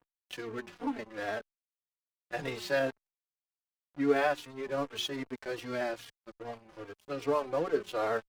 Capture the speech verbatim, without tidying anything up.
to were doing that. And he said, you ask and you don't receive because you ask the wrong motives. Those wrong motives are